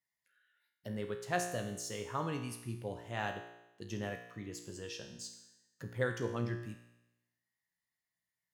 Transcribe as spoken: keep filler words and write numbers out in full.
And they would test them and say how many of these people had the genetic predispositions compared to one hundred people.